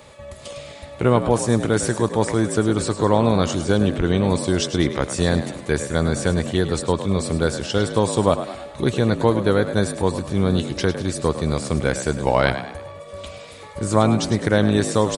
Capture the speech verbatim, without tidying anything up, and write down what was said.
Prema posljednjem preseku od posledica virusa korona u našoj zemlji preminulo su još tri pacijenta. Testirano je sedam hiljada sto osamdeset šest osoba, kojih je na kovid devetnaest pozitivno njih četiristo osamdeset dva. Zvanični Kremlj je saopštio